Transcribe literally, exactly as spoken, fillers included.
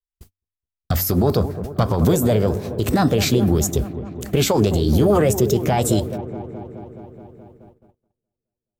А в субботу папа выздоровел, и к нам пришли гости. Пришел дядя Юра с тетей Катей.